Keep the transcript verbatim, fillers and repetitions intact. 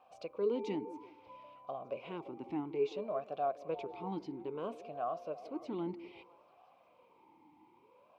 religions. On behalf of the Foundation Orthodox Metropolitan Damascenos of Switzerland,